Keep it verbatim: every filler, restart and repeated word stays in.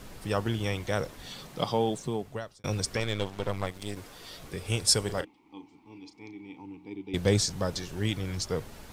Y'all really ain't got it. The whole full grasp and understanding of it, but I'm like getting the hints of it, like understanding it on a day-to-day basis by just reading and stuff.